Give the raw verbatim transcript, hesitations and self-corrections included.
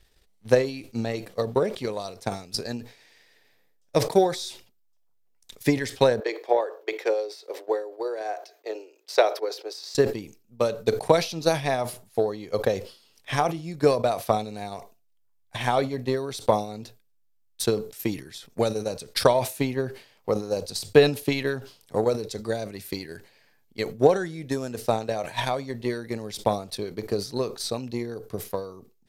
they make or break you a lot of times. And, of course, feeders play a big part because of where we're at in Southwest Mississippi. But the questions I have for you, okay, how do you go about finding out how your deer respond to feeders, whether that's a trough feeder, whether that's a spin feeder, or whether it's a gravity feeder? You know, what are you doing to find out how your deer are going to respond to it? Because, look, some deer prefer